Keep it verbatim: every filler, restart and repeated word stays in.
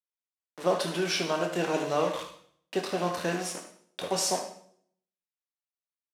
vingt-deux chemin Latéral Nord, quatre-vingt-treize, trois cents